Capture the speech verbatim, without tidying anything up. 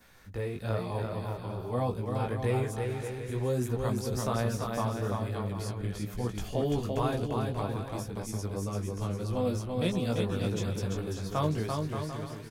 Day, uh, uh, uh, world in latter days, it was the promised Messiah, the founder of the foretold by the Bible, peace and blessings of Allah be upon him, as well as many other religions and religious founders.